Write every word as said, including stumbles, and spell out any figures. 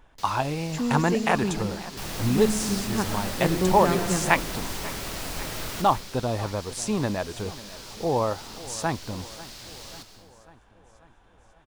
I am an editor, and this is my editorial sanctum. Not that I have ever seen an editor, or sanctum.